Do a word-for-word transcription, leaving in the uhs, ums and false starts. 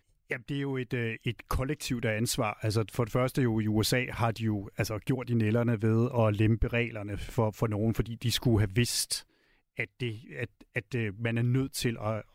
Ja, det er jo et, et kollektivt ansvar. Altså for det første jo i U S A har de jo altså, gjort i nælderne ved at lempe reglerne for, for nogen, fordi de skulle have vidst, at, det, at, at man er nødt til at,